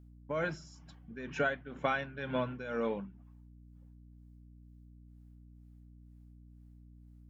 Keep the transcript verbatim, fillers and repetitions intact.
First, they tried to find him on their own.